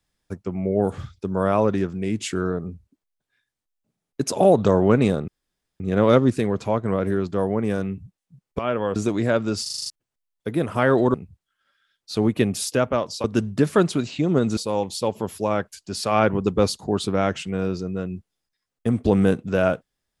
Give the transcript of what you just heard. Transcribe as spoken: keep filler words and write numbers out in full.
like the more the morality of nature, and it's all Darwinian. You know, everything we're talking about here is Darwinian. Side of ours is that we have this, again, higher order, so we can step outside. The difference with humans is solve, self-reflect, decide what the best course of action is, and then implement that